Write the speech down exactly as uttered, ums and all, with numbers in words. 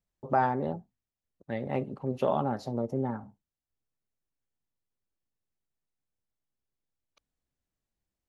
ba nữa. Đấy, anh cũng không rõ là trong đó thế nào.